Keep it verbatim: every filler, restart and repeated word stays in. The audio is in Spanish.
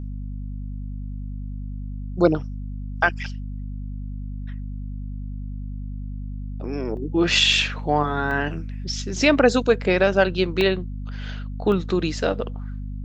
Bueno, Ángel. Mm, Ush, Juan. Sie- Siempre supe que eras alguien bien culturizado.